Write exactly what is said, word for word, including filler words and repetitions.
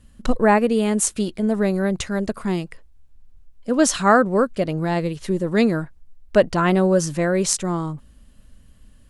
put Raggedy Ann's feet in the wringer and turned the crank. It was hard work getting Raggedy through the wringer, but Dinah was very strong.